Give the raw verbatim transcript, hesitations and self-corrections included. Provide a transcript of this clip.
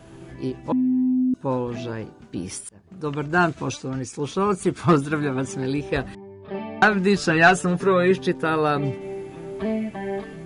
i položaj pisca. Dobar dan, poštovani slušalci, pozdravljam vas Meliha Avdić, ja sam upravo iščitala